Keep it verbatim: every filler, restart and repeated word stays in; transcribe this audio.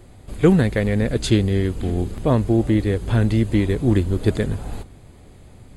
လုံနိုင်ကိုင်းနေတဲ့အခြေအနေကိုပံ့ပိုးပေးတဲ့ဖန်တီးပေးတဲ့ဥတွေမျိုးဖြစ်တဲ့